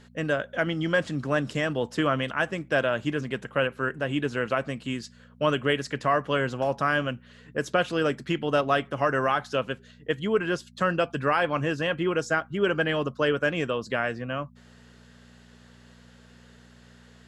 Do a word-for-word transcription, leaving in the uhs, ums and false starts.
And uh, I mean, you mentioned Glenn Campbell too. I mean, I think that uh, he doesn't get the credit for that he deserves. I think he's one of the greatest guitar players of all time, and especially like the people that like the harder rock stuff. If if you would have just turned up the drive on his amp, he would have sound, he would have been able to play with any of those guys, you know.